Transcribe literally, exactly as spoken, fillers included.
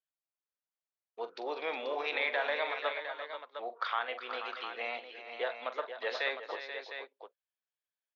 वो दूध में मुंह ही नहीं डालेगा, मतलब वो खाने पीने की चीजें या मतलब जैसे